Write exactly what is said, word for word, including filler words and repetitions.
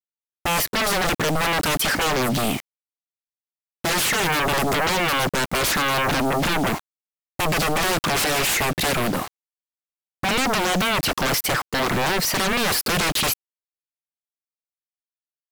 Мы использовали продвинутые технологии. И еще они были гуманными по отношению друг к другу и берегли окружающую природу. Много воды утекло с тех пор, но все равно история частично